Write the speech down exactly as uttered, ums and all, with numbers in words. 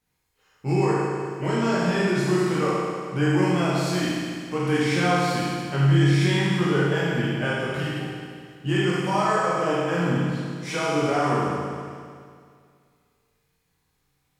Lord, when thy hand is lifted up, they will not see, but they shall see, and be ashamed for their envy at the people. Yea, the fire of thine enemies shall devour them.